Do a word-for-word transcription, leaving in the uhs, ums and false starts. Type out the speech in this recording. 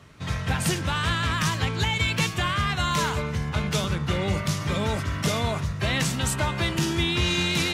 Passing by like Lady Godiva, I'm gonna go, go, go. There's no stopping me.